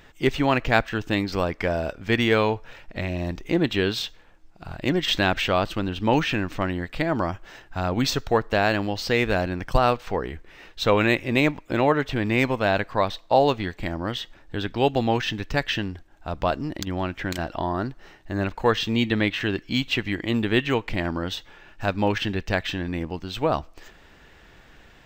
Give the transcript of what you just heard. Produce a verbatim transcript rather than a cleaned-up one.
If you want to capture things like uh, video and images, uh, image snapshots when there's motion in front of your camera, uh, we support that, and we'll save that in the cloud for you. So in, enable, in order to enable that across all of your cameras, there's a global motion detection uh, button, and you want to turn that on. And then of course you need to make sure that each of your individual cameras have motion detection enabled as well.